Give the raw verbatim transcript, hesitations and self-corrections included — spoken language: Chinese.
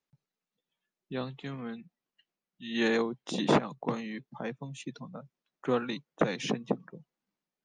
杨经文也有几项关于排风系统的专利在申请中。